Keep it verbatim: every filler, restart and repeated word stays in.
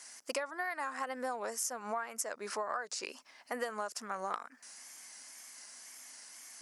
The governor now had a meal with some wine set before Archie, and then left him alone.